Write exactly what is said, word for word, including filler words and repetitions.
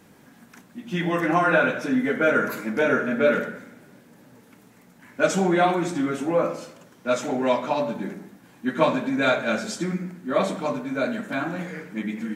You keep working hard at it until you get better and better and better. That's what we always do as royals. That's what we're all called to do. You're called to do that as a student. You're also called to do that in your family, maybe through